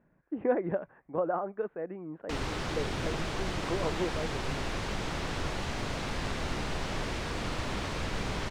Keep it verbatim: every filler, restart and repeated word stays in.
Yeah, yeah. Got the uncle standing inside. Like, go out, go find the